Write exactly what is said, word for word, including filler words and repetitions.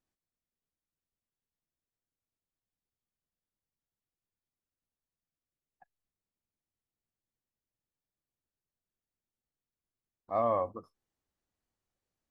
اه بس